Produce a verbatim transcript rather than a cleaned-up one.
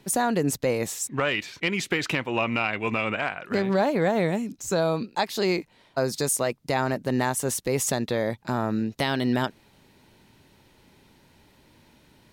sound in space. Right. Any Space Camp alumni will know that, right? Right, right, right. So actually, I was just like down at the NASA Space Center, um, down in Mount